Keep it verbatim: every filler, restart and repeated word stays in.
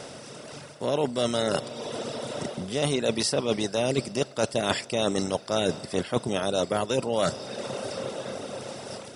وربما جهل بسبب ذلك دقة أحكام النقاد في الحكم على بعض الرواة.